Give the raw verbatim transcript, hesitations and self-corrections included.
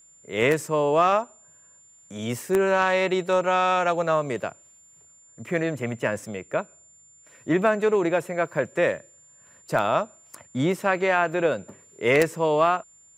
에서와 이스라엘이더라 라고 나옵니다. 표현이 좀 재밌지 않습니까? 일반적으로 우리가 생각할 때, 자, 이삭의 아들은 에서와